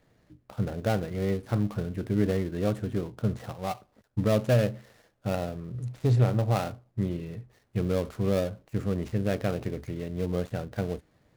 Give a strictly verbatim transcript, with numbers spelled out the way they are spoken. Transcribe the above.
很难干的，因为他们可能就对瑞典语的要求就更强了。我不知道在呃新西兰的话，你有没有除了就说你现在干的这个职业，你有没有想干过